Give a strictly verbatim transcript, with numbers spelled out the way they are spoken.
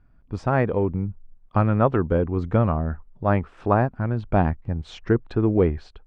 Beside Odin, on another bed, was Gunnar, lying flat on his back and stripped to the waist.